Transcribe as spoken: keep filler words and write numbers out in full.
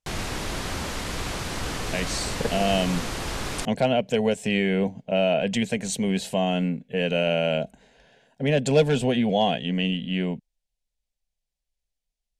Nice. Um, I'm kind of up there with you. Uh, I do think this movie's fun. It, uh, I mean, it delivers what you want. You mean you